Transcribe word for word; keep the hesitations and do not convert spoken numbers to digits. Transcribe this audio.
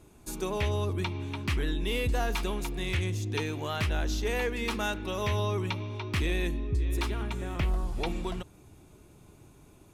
Story, real niggas don't snitch. They wanna share in my glory. Yeah,